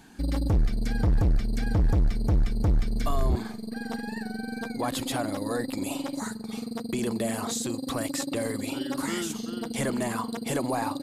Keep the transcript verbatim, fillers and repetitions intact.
Um, watch him try to work me. Beat him down, suplex, derby. Hit him now, hit him wow.